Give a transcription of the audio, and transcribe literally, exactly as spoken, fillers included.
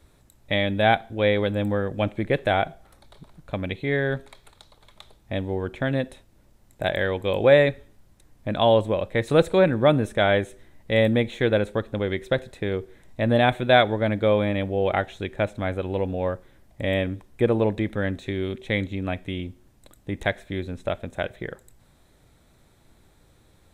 And that way, when then we're once we get that, come into here, and we'll return it. That error will go away, and all is well. Okay, so let's go ahead and run this, guys, and make sure that it's working the way we expect it to. And then after that, we're going to go in and we'll actually customize it a little more and get a little deeper into changing like the the text views and stuff inside of here.